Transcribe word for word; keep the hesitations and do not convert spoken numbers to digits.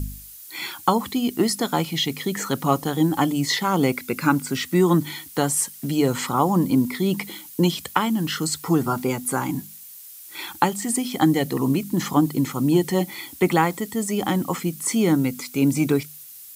Auch die österreichische Kriegsreporterin Alice Scharleck bekam zu spüren, dass wir Frauen im Krieg nicht einen Schuss Pulver wert seien. Als sie sich an der Dolomitenfront informierte, begleitete sie ein Offizier, mit dem sie durch